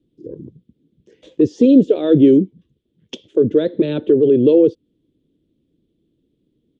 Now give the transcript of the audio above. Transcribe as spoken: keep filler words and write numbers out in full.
This seems to argue for direct map to really lowest